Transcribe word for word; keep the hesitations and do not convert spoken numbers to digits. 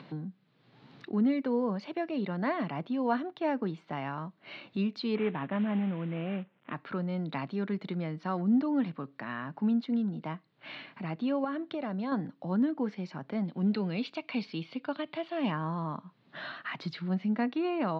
음. 오늘도 새벽에 일어나 라디오와 함께하고 있어요. 일주일을 마감하는 오늘, 앞으로는 라디오를 들으면서 운동을 해볼까 고민 중입니다. 라디오와 함께라면 어느 곳에서든 운동을 시작할 수 있을 것 같아서요. 아주 좋은 생각이에요.